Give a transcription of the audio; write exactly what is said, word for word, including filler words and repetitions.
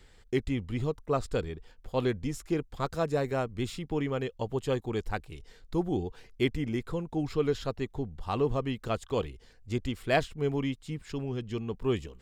এটির বৃহৎ ক্লাস্টারের ফলে ডিস্কের ফাঁকা জায়গা বেশি পরিমাণে অপচয় করে থাকে, তবুও এটি লেখন কৌশলের সাথে খুব ভালোভাবেই কাজ করে, যেটি ফ্ল্যাশ মেমোরি চিপসমূহের জন্য প্রয়োজন